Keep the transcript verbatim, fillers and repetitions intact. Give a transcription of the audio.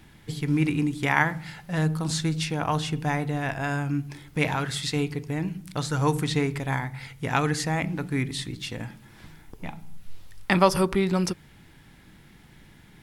Dat je midden in het jaar uh, kan switchen als je bij, de, um, bij je ouders verzekerd bent. Als de hoofdverzekeraar je ouders zijn, dan kun je dus switchen. Ja. En wat hopen jullie dan te